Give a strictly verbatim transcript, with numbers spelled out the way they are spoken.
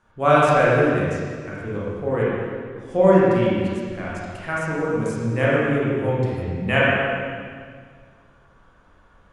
Whilst I live in it, I feel a horrid, horrid deed which is past. Castlewood must never be a home to him, never!